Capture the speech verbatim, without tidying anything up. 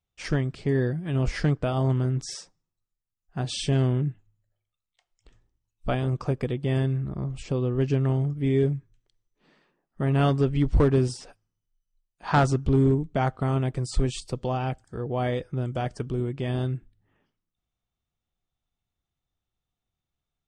shrink here, and it'll shrink the elements as shown. If I unclick it again, I'll show the original view. Right now the viewport is has a blue background. I can switch to black or white and then back to blue again.